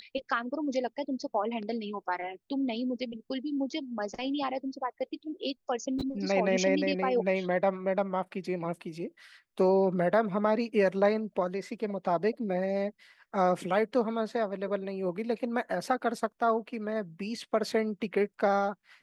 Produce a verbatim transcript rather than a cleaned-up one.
एक काम करो, मुझे लगता है तुमसे कॉल हैंडल नहीं हो पा रहा है, तुम नहीं, मुझे बिल्कुल भी, मुझे मजा ही नहीं आ रहा है तुमसे बात करके, तुम एक परसेंट भी मुझे नहीं नहीं सॉल्यूशन नहीं नहीं नहीं दे नहीं पाए हो। नहीं मैडम, मैडम माफ कीजिए, माफ कीजिए। तो मैडम हमारी एयरलाइन पॉलिसी के मुताबिक मैं फ्लाइट तो हमसे अवेलेबल नहीं होगी, लेकिन मैं ऐसा कर सकता हूँ कि मैं बीस परसेंट टिकट का